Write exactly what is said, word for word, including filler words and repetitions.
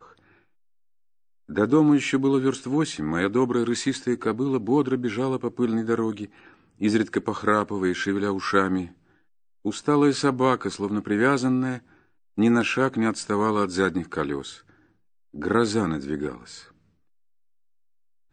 До дома еще было верст восемь, моя добрая рысистая кобыла бодро бежала по пыльной дороге, изредка похрапывая и шевеля ушами. Усталая собака, словно привязанная, ни на шаг не отставала от задних колес. Гроза надвигалась.